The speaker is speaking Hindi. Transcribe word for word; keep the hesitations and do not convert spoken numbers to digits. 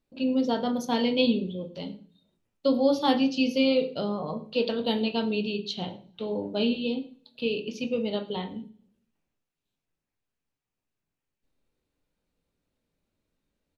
कुकिंग में ज्यादा मसाले नहीं यूज होते हैं। तो वो सारी चीजें केटर करने का मेरी इच्छा है, तो वही है कि इसी पे मेरा प्लान है।